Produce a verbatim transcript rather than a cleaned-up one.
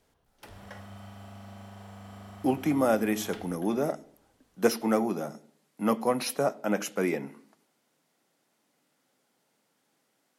Última adreça coneguda, desconeguda, no consta en expedient.